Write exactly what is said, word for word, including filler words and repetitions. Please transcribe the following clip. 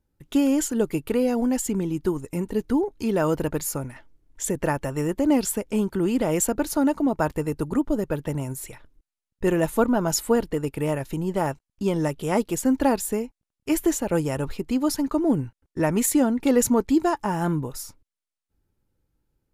¿Qué es lo que crea una similitud entre tú y la otra persona? Se trata de detenerse e incluir a esa persona como parte de tu grupo de pertenencia. Pero la forma más fuerte de crear afinidad y en la que hay que centrarse es desarrollar objetivos en común, la misión que les motiva a ambos.